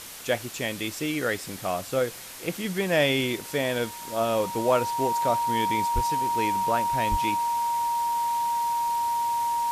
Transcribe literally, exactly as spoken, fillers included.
Jackie Chan D C racing car. So if you've been a fan of uh, the wider sports car community, and specifically the Blancpain G T